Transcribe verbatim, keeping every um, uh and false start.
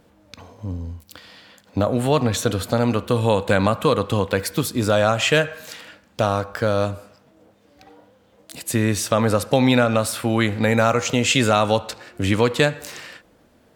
Na úvod, než se dostaneme do toho tématu a do toho textu z Izajáše, tak chci s vámi zazpomínat na svůj nejnáročnější závod v životě.